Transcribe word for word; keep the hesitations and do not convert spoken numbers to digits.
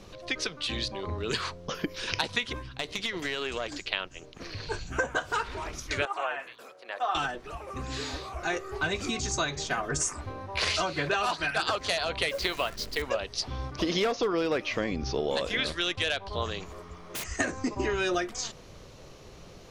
I think some Jews knew him really well. I think I think he really liked accounting. I think that's why I God. I I think he just likes showers. Okay, that was better. Okay, okay, too much, too much. He, he also really liked trains a lot. He was know? really good at plumbing. He really liked.